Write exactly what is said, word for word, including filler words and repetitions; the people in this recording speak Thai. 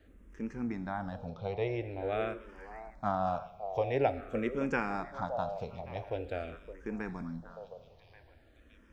ขึ้นเครื่องบินได้ไหมผมเคยได้ยินมาว่าคนนี้หลังคนนี้เพิ่งจะผ่าตัดเสร็จไม่ควรจะขึ้นไปบน